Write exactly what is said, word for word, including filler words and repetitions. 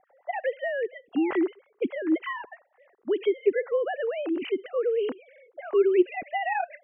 which is super cool, by the way. You should totally, totally check that out.